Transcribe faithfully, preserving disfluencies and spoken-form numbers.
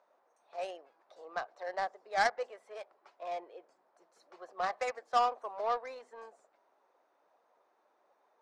hey, came out, turned out to be our biggest hit, and it, it was my favorite song for more reasons.